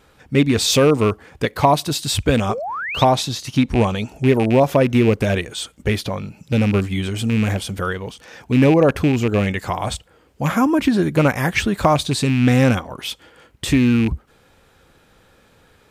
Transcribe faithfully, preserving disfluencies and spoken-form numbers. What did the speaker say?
Maybe a server that cost us to spin up, cost us to keep running. We have a rough idea what that is based on the number of users, and we might have some variables. We know what our tools are going to cost. Well, how much is it going to actually cost us in man hours to